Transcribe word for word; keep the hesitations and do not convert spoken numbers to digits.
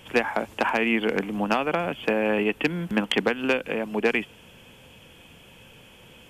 إصلاح تحارير المناظرة سيتم من قبل مدرس